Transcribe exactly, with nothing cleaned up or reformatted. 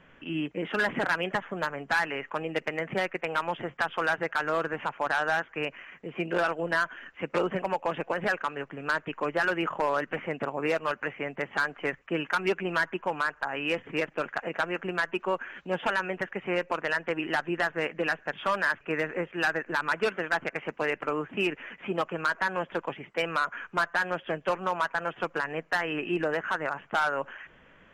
y son las herramientas fundamentales, con independencia de que tengamos estas olas de calor desaforadas que sin duda alguna se producen como consecuencia del cambio climático. Ya lo dijo el presidente del gobierno, el presidente Sánchez, que el cambio climático mata, y es cierto, el, el cambio climático no solamente es que se lleve por delante las vidas de, de las personas, que es la, la mayor desgracia que se puede producir, sino que mata nuestro ecosistema, mata nuestro entorno, mata nuestro planeta y, y lo deja devastado.